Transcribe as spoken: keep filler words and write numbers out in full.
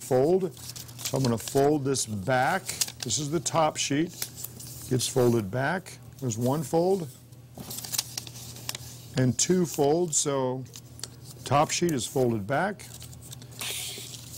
fold. So I'm going to fold this back. This is the top sheet. Gets folded back. There's one fold and two folds. So top sheet is folded back.